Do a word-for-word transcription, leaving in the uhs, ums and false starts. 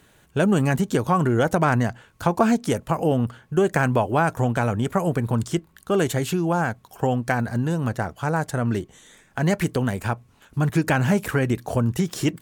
แล้วหน่วยงานที่เกี่ยวข้องหรือรัฐบาลเนี่ยเขาก็ให้เกียรติพระองค์ด้วยการบอกว่าโครงการเหล่านี้พระองค์เป็นคนคิดก็เลยใช้ชื่อว่าโครงการอันเนื่องมาจากพระราชดำริอันนี้ผิดตรงไหนครับมันคือการให้เครดิตคนที่คิด